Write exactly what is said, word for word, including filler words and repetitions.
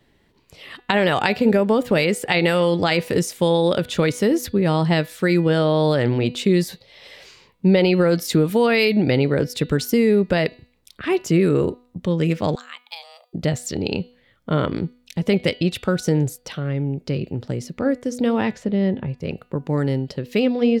I don't know. I can go both ways. I know life is full of choices. We all have free will and we choose many roads to avoid, many roads to pursue. But I do believe a lot in destiny. Um, I think that each person's time, date, and place of birth is no accident. I think we're born into families